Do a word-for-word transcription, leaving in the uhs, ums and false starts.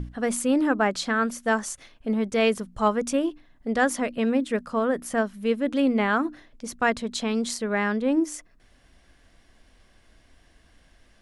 Have I seen her by chance thus in her days of poverty? And does her image recall itself vividly now, despite her changed surroundings?